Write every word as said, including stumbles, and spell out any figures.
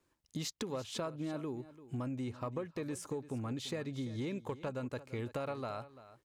ಇಷ್ಟು ವರ್ಷ ಆದ್ಮ್ಯಾಲೂ ಮಂದಿ ಹಬಲ್ ಟೆಲಿಸ್ಕೋಪ್ ಮನುಷ್ಯರಿಗೆ ಏನ್ ಕೊಟ್ಟದಂತ ಕೇಳ್ತಾರಲ್ಲ,